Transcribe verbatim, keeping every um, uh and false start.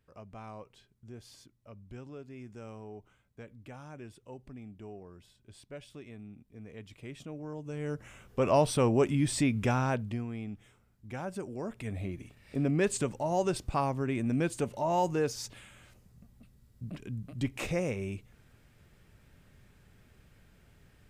about this ability, though, that God is opening doors, especially in, in the educational world there, but also what you see God doing. God's at work in Haiti. In the midst of all this poverty, in the midst of all this d- decay,